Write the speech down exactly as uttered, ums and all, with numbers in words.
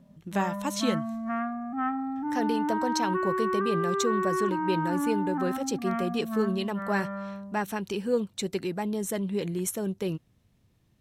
và phát triển. Khẳng định tầm quan trọng của kinh tế biển nói chung và du lịch biển nói riêng đối với phát triển kinh tế địa phương những năm qua, bà Phạm Thị Hương, Chủ tịch Ủy ban Nhân dân huyện Lý Sơn, tỉnh